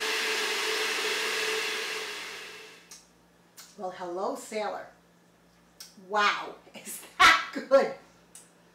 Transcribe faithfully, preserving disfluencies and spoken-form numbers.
Well, hello, Sailor. Wow, is that good?